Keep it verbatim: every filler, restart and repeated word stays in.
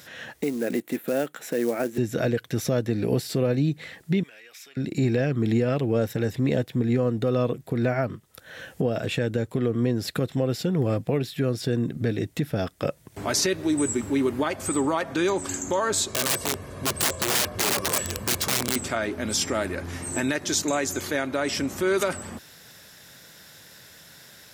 إن الاتفاق سيعزز الاقتصاد الأسترالي بما يصل إلى مليار وثلاثمائة مليون دولار كل عام. وأشاد كل من سكوت موريسون وبوريس جونسون بالاتفاق. I said we would be, we would wait for the right deal, Boris, and I think we've got the right deal between U K and Australia, and that just lays the foundation further.